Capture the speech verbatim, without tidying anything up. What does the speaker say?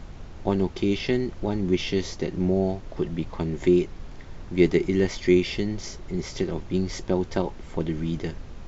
On occasion, one wishes that more could be conveyed via the illustrations instead of being spelt out for the reader.